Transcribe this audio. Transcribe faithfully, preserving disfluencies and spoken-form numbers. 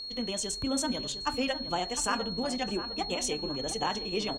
de tendências e lançamentos. A feira vai até sábado, doze de abril, e aquece a economia da cidade e região.